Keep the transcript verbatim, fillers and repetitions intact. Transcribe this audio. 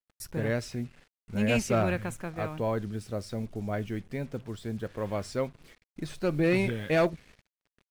expressem né, essa atual administração com mais de oitenta por cento de aprovação. Isso também é, é algo